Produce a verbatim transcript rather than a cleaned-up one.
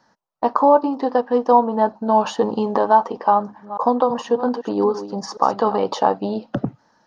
According to the predominant notion in the Vatican, condoms shouldn't be used in spite of H I V.